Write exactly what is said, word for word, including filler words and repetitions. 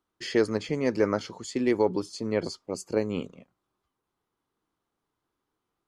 значение для наших усилий в области нераспространения.